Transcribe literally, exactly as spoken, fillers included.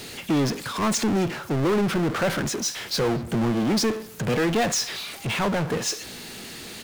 is constantly learning from your preferences. So the more you use it, the better it gets. And how about this?